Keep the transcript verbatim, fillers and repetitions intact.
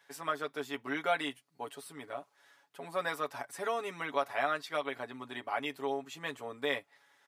말씀하셨듯이 물갈이 뭐 좋습니다. 총선에서 다, 새로운 인물과 다양한 시각을 가진 분들이 많이 들어오시면 좋은데